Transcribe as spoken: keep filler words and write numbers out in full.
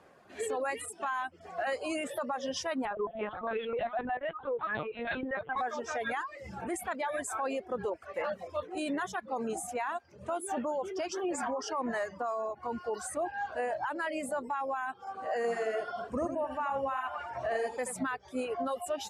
sołectwa i stowarzyszenia również, emerytów i inne stowarzyszenia wystawiały swoje produkty. I nasza komisja, to co było wcześniej zgłoszone do konkursu, analizowała, próbowała te smaki, no coś